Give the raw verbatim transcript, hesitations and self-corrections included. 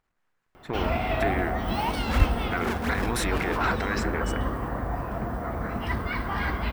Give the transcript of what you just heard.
そうっていう、うん、もしよければ試してください。